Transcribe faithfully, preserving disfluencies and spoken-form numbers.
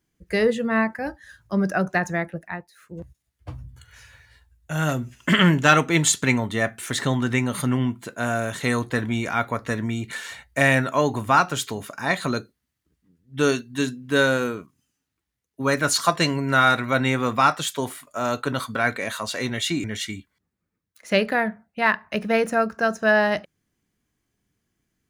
de keuze maken om het ook daadwerkelijk uit te voeren. Uh, daarop inspringend, je hebt verschillende dingen genoemd, uh, geothermie, aquathermie en ook waterstof. Eigenlijk de, de, de hoe heet dat, schatting naar wanneer we waterstof uh, kunnen gebruiken echt als energie. energie. Zeker, ja. Ik weet ook dat we